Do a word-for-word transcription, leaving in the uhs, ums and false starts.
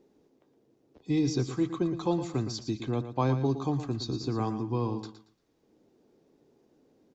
He is a frequent conference speaker at Bible conferences around the world.